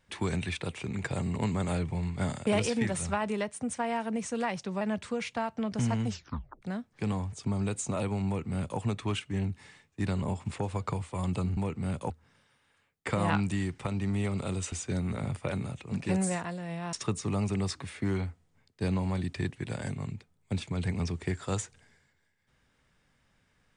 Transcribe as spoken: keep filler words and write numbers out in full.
Tour endlich stattfinden kann und mein Album. Ja, ja eben, das war die letzten zwei Jahre nicht so leicht. Du wolltest eine Tour starten und das mhm. hat nicht, ne? Genau, zu meinem letzten Album wollten wir auch eine Tour spielen, die dann auch im Vorverkauf war und dann wollten wir auch, kam ja. die Pandemie und alles ist bisschen äh, verändert. Und kennen jetzt wir alle, ja. Es tritt so langsam das Gefühl der Normalität wieder ein und manchmal denkt man so, okay, krass.